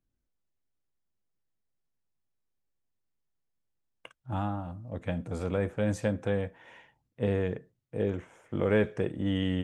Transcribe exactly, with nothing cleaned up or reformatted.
Ah, ok. Entonces la diferencia entre eh, el florete y